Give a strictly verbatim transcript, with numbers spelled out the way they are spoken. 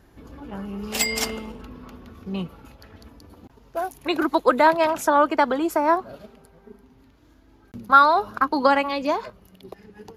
Yang ini, nih. Ini kerupuk udang yang selalu kita beli, sayang. Mau aku goreng aja?